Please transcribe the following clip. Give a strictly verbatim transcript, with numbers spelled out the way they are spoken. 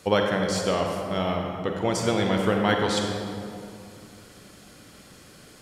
all that kind of stuff. Uh, but coincidentally, my friend Michael